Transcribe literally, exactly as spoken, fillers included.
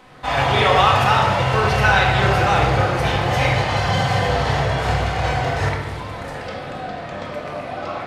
And we are on top of the first tag here tonight, thirteen ten.